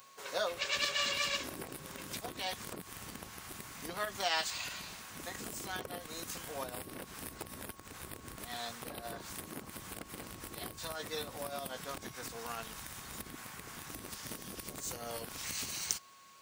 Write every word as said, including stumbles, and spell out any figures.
Oh. Okay. You heard that. Next time I need some oil. And, uh, yeah, until I get oil, I don't think this will run. So...